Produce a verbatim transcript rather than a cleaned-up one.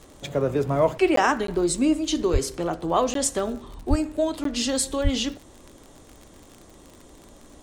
cada vez maior. Criado em dois mil e vinte e dois pela atual gestão, o Encontro de Gestores de